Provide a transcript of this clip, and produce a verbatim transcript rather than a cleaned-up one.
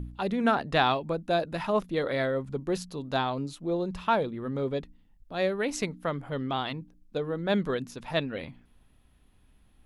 I do not doubt but that the healthier air of the Bristol Downs will entirely remove it, by erasing from her mind the remembrance of Henry.